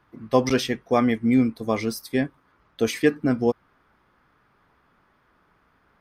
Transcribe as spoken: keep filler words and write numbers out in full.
dobrze się kłamie w miłym towarzystwie, to świetne włoskie